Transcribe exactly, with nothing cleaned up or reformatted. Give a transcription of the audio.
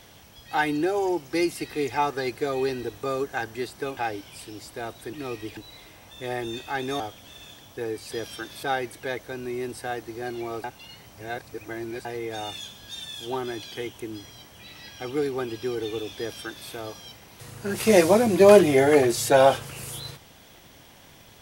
I know basically how they go in the boat. I've just done heights and stuff, and know the, and I know the different sides back on the inside the gun was. I have to bring this. I uh, wanted to take and I really wanted to do it a little different. So, okay, what I'm doing here is. Uh,